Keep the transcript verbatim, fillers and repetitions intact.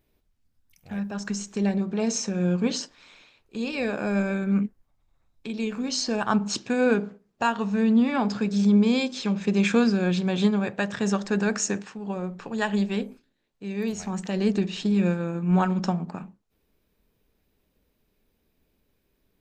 euh, Ouais. parce que c'était la noblesse euh, russe. Et, euh, et les Russes euh, un petit peu parvenus, entre guillemets, qui ont fait des choses, euh, j'imagine, ouais, pas très orthodoxes pour, euh, pour y arriver. Et eux, ils sont Ouais. installés depuis euh, moins longtemps, quoi.